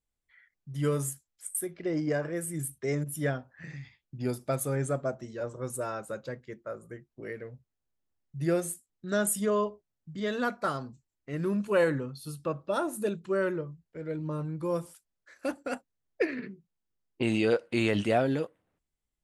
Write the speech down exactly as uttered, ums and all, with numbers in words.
Dios se creía resistencia. Dios pasó de zapatillas rosadas a chaquetas de cuero. Dios nació bien Latam, en un pueblo, sus papás del pueblo, pero el man goth. Y, Dio- y el diablo.